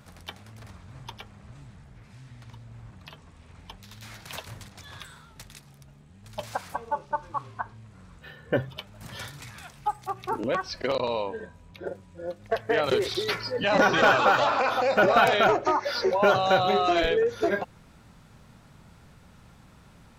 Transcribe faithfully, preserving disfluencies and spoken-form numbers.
Let's go. Janusz, Janusz, why, why?